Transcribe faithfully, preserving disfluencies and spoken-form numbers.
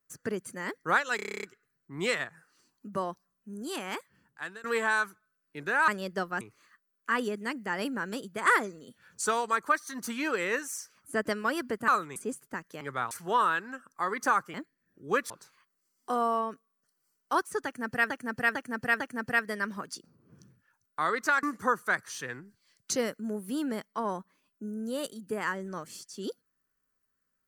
sprytne. Right? Like, nie. Bo nie. And then we have idealnie do was. A jednak dalej mamy idealni. So my question to you is, zatem moje pytanie jest takie. About one are we talking? Which o o co tak naprawdę tak naprawdę tak naprawdę tak naprawdę nam chodzi? Are we talking perfection? Czy mówimy o nieidealności?